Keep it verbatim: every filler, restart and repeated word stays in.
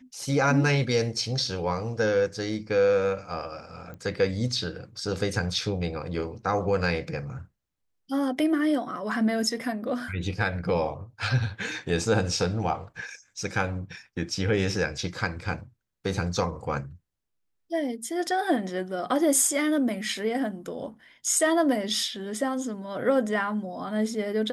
西安那一边秦始皇的这一个呃这个遗址是非常出名哦，有到过那一边吗？啊，兵马俑啊，我还没有去看过。没去看过，也是很神往，是看有机会也是想去看看，非常壮观。对，其实真的很值得，而且西安的美食也很多。西安的美食像什么肉夹馍那些，就真